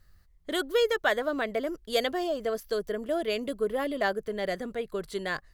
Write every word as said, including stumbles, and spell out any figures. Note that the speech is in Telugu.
ఋగ్వేద పదవ మండలం ఎనభై ఐదవ స్తోత్రంలో రెండు గుర్రాలు లాగుతున్న రథంపై కూర్చున్న